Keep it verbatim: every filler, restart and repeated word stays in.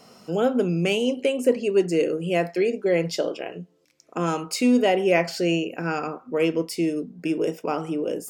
One of the main things that he would do, he had three grandchildren, um, two that he actually uh, were able to be with while he was